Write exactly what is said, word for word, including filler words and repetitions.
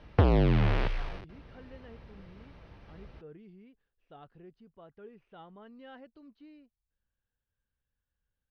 काहीही खाल्ले नाही तुम्ही आणि तरीही साखरेची पातळी सामान्य आहे तुमची.